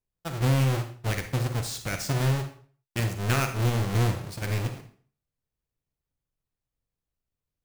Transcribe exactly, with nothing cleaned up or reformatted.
being like a physical specimen is not mean news. I mean,